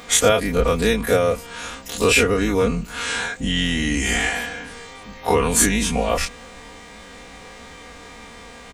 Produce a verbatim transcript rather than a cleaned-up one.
stati da Panenka do czego viuen i con un finismo